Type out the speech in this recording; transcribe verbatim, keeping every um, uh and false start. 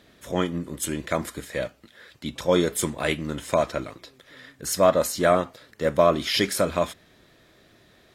Freunden und zu den Kampfgefährten, die Treue zum eigenen Vaterland. Es war das Jahr der wahrlich schicksalhaften